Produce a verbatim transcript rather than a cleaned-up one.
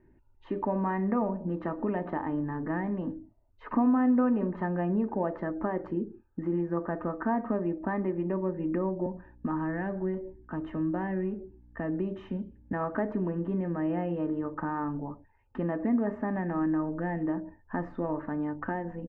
Chikomando ni chakula cha aina gani? Chikomando ni mchanganyiko wa chapati zilizokatwa katwa vipande vidogo vidogo, maharagwe, kachumbari, kabichi na wakati mwingine mayai yaliyokaangwa. Kinapendwa sana na Wana-Uganda, haswa wafanyakazi